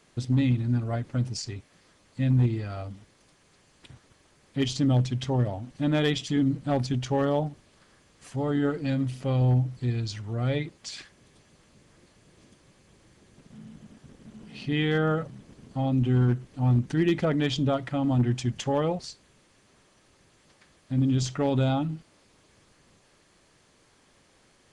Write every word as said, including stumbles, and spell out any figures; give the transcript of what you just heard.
this mean and then right parenthesis in the uh, H T M L tutorial. And that H T M L tutorial for your info is right here under on three D cognition dot com under tutorials, and then you scroll down